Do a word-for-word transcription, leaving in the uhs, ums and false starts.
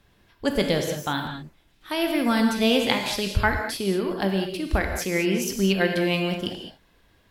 with a dose of fun. Hi everyone, today is actually part two of a two-part series we are doing with the